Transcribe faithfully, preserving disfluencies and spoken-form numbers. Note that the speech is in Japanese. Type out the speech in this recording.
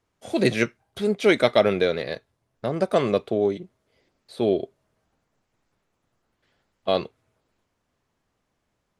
ここでじゅっぷんちょいかかるんだよね。なんだかんだ遠い。そう。あの、